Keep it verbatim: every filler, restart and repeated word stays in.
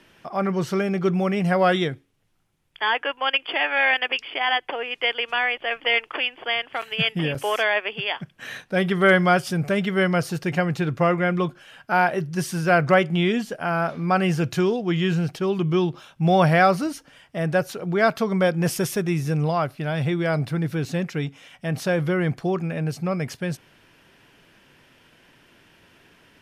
Honourable Selina, good morning. How are you? Uh, good morning, Trevor, and a big shout-out to all you deadly Murrays over there in Queensland from the N T yes. border over here. Thank you very much, and thank you very much just for coming to the program. Look, uh, it, this is uh, great news. Uh, money's a tool. We're using this tool to build more houses, and that's we are talking about necessities in life. You know, here we are in the twenty-first century, and so very important, and it's not expensive.